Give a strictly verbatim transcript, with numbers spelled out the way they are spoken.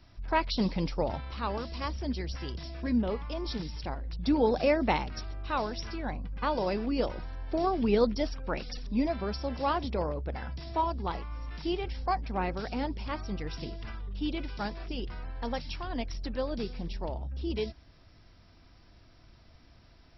traction control, power passenger seat, remote engine start, dual airbags, power steering, alloy wheels, four-wheel disc brakes, universal garage door opener, fog lights, heated front driver and passenger seats, heated front seats, electronic stability control, heated